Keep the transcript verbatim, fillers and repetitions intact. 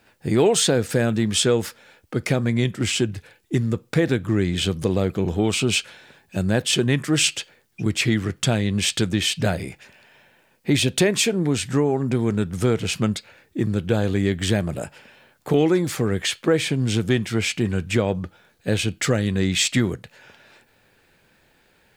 He also found himself becoming interested in the pedigrees of the local horses, and that's an interest which he retains to this day. His attention was drawn to an advertisement in the Daily Examiner, calling for expressions of interest in a job as a trainee steward.